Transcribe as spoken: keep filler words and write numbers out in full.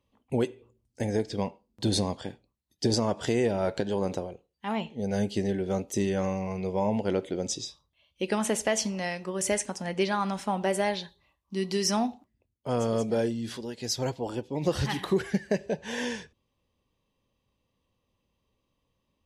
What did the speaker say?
Oui, exactement. Deux ans après. Deux ans après, à quatre jours d'intervalle. Ah ouais. Il y en a un qui est né le vingt et un novembre et l'autre le vingt-six. Et comment ça se passe une grossesse quand on a déjà un enfant en bas âge de deux ans? euh, Bah, il faudrait qu'elle soit là pour répondre, du coup.